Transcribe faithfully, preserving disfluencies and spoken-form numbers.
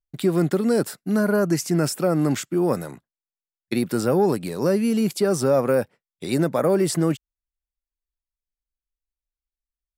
в интернет на радость иностранным шпионам. Криптозоологи ловили ихтиозавра и напоролись на